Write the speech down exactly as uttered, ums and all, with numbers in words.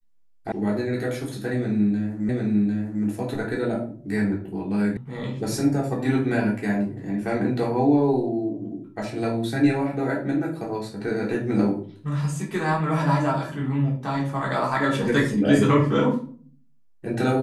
وبعدين رجعت شفته تاني من من من فترة كده، لأ جامد والله. مم. بس انت فضيله دماغك يعني يعني فاهم انت وهو، وعشان لو ثانية واحدة وقعت منك خلاص هت- هتعيد من الأول. انا حسيت كده يا عم، الواحد عايز على اخر اليوم وبتاع يتفرج على حاجه مش محتاج تفصل، تركيز أيوة. قوي، فاهم. انت لو